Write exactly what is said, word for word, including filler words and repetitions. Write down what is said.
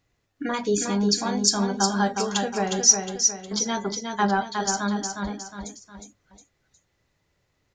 Maddie sings one song about her daughter Rose, and another about her son.